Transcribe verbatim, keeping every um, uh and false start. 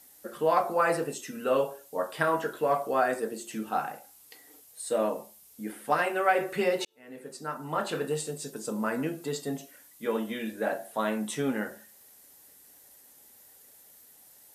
Or clockwise if it's too low, or counterclockwise if it's too high. So you find the right pitch, and if it's not much of a distance, if it's a minute distance, you'll use that fine tuner.